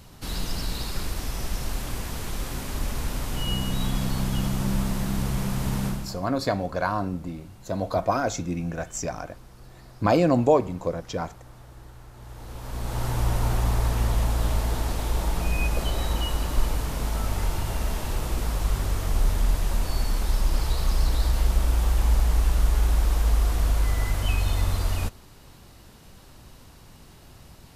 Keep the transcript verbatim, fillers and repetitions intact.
Insomma, noi siamo grandi, siamo capaci di ringraziare, ma io non voglio incoraggiarti.